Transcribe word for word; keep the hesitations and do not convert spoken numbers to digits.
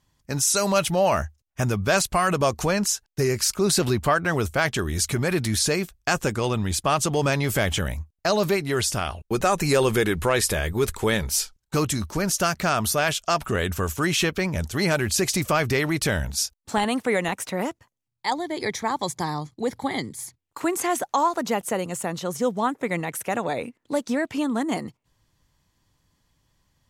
and so much more. And the best part about Quince, they exclusively partner with factories committed to safe, ethical, and responsible manufacturing. Elevate your style without the elevated price tag with Quince. Go to quince.com slash upgrade for free shipping and three sixty-five day returns. Planning for your next trip? Elevate your travel style with Quince. Quince has all the jet-setting essentials you'll want for your next getaway, like European linen,